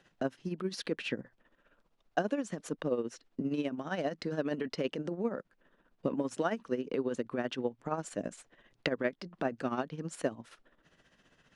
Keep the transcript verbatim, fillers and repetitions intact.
of Hebrew Scripture. Others have supposed Nehemiah to have undertaken the work, but most likely it was a gradual process, directed by God himself.